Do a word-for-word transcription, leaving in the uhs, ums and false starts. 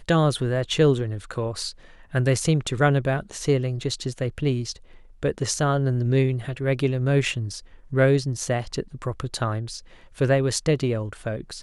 Stars were their children, of course, and they seemed to run about the ceiling just as they pleased, but the sun and the moon had regular motions, rose and set at the proper times, for they were steady old folks,